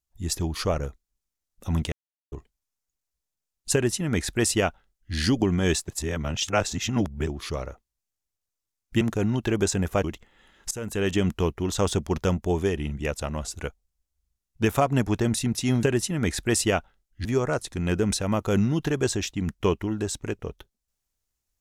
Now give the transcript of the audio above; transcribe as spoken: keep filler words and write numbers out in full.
este ușoară. Am încheiat. Să reținem expresia jugul meu este țeman și nu be ușoară. Știm că nu trebuie să ne facem să înțelegem totul sau să purtăm poveri în viața noastră. De fapt, ne putem simți în să reținem expresia viorați când ne dăm seama că nu trebuie să știm totul despre tot.